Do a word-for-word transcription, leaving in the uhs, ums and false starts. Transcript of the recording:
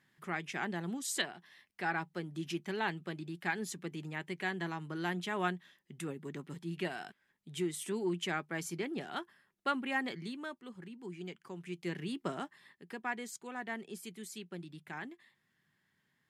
kerajaan dalam usaha ke arah pendigitalan pendidikan seperti dinyatakan dalam Belanjawan dua ribu dua puluh tiga. Justru ujar Presidennya, pemberian lima puluh ribu unit komputer riba kepada sekolah dan institusi pendidikan